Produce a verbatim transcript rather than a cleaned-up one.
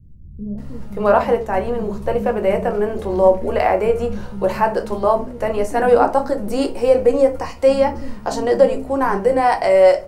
في مراحل التعليم المختلفة بداية من طلاب أولى إعدادي ولحد طلاب تانية ثانوي، وأعتقد دي هي البنية التحتية عشان نقدر يكون عندنا